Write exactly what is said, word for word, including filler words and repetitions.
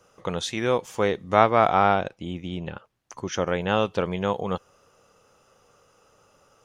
conocido fue Baba-ad-Dina, cuyo reinado terminó unos